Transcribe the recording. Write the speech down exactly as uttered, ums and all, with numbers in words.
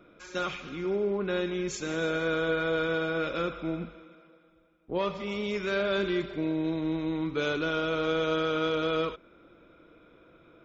تستحيون نساءكم وفي ذلكم بلاء